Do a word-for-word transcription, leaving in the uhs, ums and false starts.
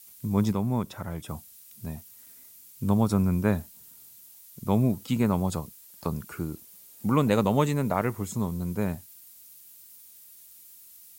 뭔지 너무 잘 알죠. 네. 넘어졌는데 너무 웃기게 넘어졌던 그 물론 내가 넘어지는 나를 볼 수는 없는데